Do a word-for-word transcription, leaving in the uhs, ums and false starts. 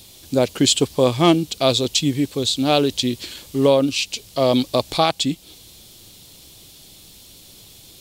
that Christopher Hunt, as a T V personality, launched um, a party